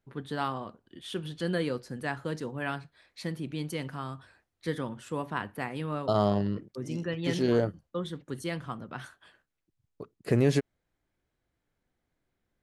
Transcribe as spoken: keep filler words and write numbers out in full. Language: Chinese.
不知道是不是真的有存在喝酒会让身体变健康这种说法在，因为嗯，酒精跟烟草就是都是不健康的吧？